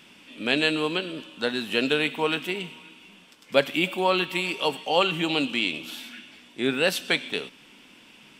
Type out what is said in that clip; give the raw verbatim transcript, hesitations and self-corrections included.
men and women, that is gender equality, but equality of all human beings, irrespective